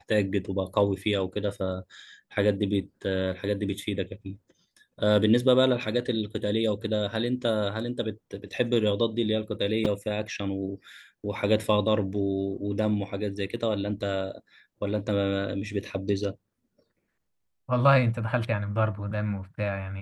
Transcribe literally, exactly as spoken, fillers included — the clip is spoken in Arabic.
محتاج تبقى قوي فيها وكده، فالحاجات دي بت الحاجات دي بتفيدك اكيد. آه، بالنسبه بقى للحاجات القتاليه وكده، هل انت هل انت بت بتحب الرياضات دي اللي هي القتاليه وفيها اكشن و... وحاجات فيها ضرب و... ودم وحاجات زي كده، ولا انت ولا انت مش بتحبذها؟ والله انت دخلت يعني بضرب ودم وبتاع يعني.